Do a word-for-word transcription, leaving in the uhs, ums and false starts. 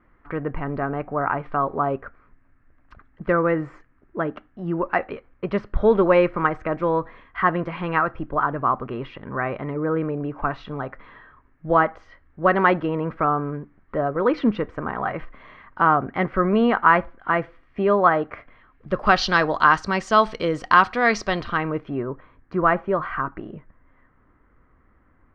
after the pandemic where I felt like there was like you, I, it just pulled away from my schedule having to hang out with people out of obligation, right? And it really made me question like, what, what am I gaining from the relationships in my life? Um, and for me, I, I feel like the question I will ask myself is, after I spend time with you, do I feel happy?